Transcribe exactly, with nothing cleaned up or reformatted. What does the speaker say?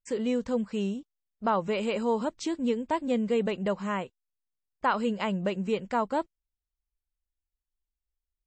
sự lưu thông khí, bảo vệ hệ hô hấp trước những tác nhân gây bệnh độc hại, tạo hình ảnh bệnh viện cao cấp.